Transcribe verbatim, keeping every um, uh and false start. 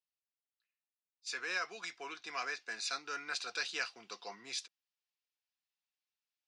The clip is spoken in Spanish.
Se ve a Buggy por última vez pensando en una estrategia junto con míster